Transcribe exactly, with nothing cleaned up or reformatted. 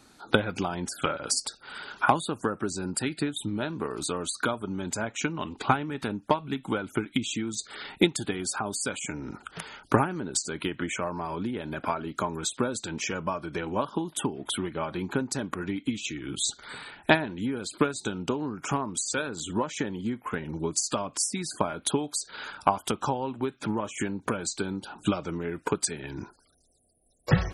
The headlines first. House of Representatives members urge government action on climate and public welfare issues in today's House session. Prime Minister K P Sharma Oli and Nepali Congress President Sherbadu Dewa hold talks regarding contemporary issues. And U S President Donald Trump says Russia and Ukraine will start ceasefire talks after call with Russian President Vladimir Putin.